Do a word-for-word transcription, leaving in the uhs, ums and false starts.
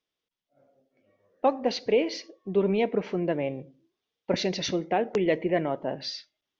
Poc després dormia profundament, però sense soltar el butlletí de notes.